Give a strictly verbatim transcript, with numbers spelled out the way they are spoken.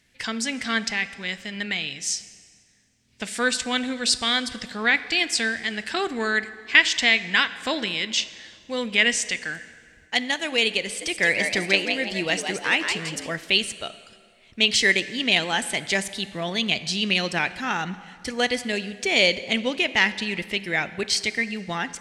comes in contact with in the maze. The first one who responds with the correct answer and the code word hashtag not foliage will get a sticker. Another way to get a sticker, a sticker is to is rate and review us through iTunes, iTunes or Facebook. Make sure to email us at justkeeprolling at gmail dot com to let us know you did, and we'll get back to you to figure out which sticker you want